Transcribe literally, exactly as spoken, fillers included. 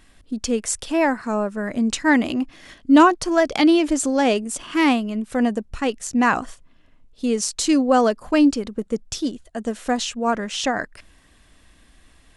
He takes care, however, in turning, not to let any of his legs hang in front of the pike's mouth. He is too well acquainted with the teeth of the freshwater shark.